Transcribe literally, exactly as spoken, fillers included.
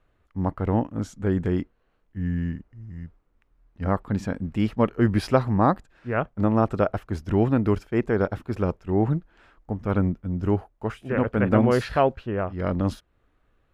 macaron is dat je, dat je, je, je ja, ik kan niet zeggen deeg, maar je beslag maakt. Ja. En dan laat je dat even drogen. En door het feit dat je dat even laat drogen, komt daar een, een droog korstje ja, op. En dan een mooi schelpje, ja. Ja, en dan